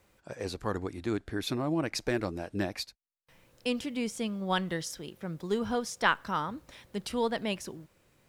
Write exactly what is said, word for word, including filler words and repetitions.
uh, as a part of what you do at Pearson. I want to expand on that next. Introducing Wondersuite from Bluehost dot com, the tool that makes